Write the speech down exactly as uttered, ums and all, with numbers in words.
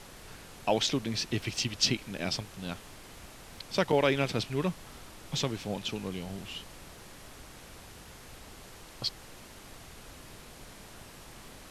afslutningseffektiviteten er, som den er. Så går der enoghalvtreds minutter, og så er vi foran to nul i Aarhus.